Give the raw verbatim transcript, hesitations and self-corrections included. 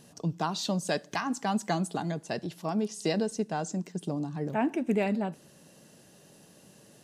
Und das schon seit ganz, ganz, ganz langer Zeit. Ich freue mich sehr, dass Sie da sind, Chris Lohner. Hallo. Danke für die Einladung.